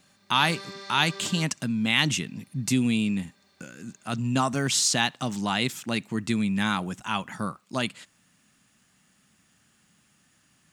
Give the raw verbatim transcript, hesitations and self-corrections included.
I I can't imagine doing uh, another set of life like we're doing now without her. Like,